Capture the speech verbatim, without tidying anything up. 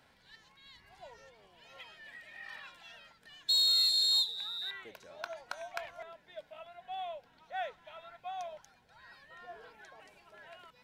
Good job. Follow the ball. Hey, follow the ball.